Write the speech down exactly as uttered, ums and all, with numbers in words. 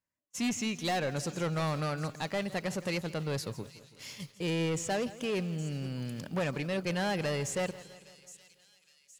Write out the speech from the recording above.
Sí, sí, claro, nosotros no, no, no, acá en esta casa estaría faltando eso, justo. Eh, Sabes que, mmm, bueno, primero que nada agradecer